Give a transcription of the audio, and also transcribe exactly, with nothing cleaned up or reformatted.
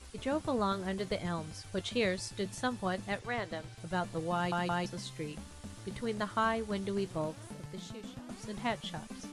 He drove along under the elms, which here stood somewhat at random about the wide street, between the high windowy bulks of the shoe shops and hat shops.